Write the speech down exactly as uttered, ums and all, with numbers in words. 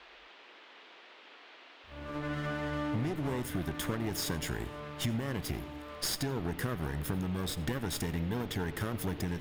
Midway through the twentieth century, humanity, still recovering from the most devastating military conflict in its